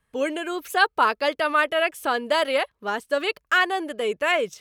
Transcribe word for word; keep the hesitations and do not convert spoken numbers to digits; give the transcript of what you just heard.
पूर्ण रूपसँ पाकल टमाटरक सौन्दर्य वास्तविक आनन्द दैत अछि।